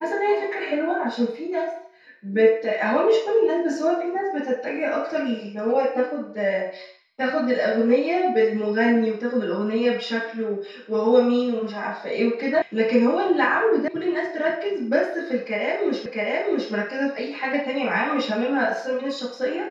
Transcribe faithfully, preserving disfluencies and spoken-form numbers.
حاسة إن هي فكرة حلوة عشان في ناس بت هو مش كل الناس، بس هو في ناس بتتجه أكتر اللي هو تاخد تاخد الأغنية بالمغني وتاخد الأغنية بشكله وهو مين ومش عارفة ايه وكده، لكن هو اللي عامله ده كل الناس تركز بس في الكلام، مش في الكلام، مش مركزة في أي حاجة تانية معاه، مش هاممها أساسا مين الشخصية.